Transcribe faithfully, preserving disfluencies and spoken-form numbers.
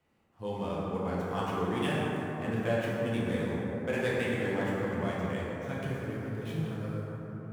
home of one of my Poncho Arena, and the Fetch Mini Whale. Benedict, thank you very much for coming by today. Thank you for the invitation.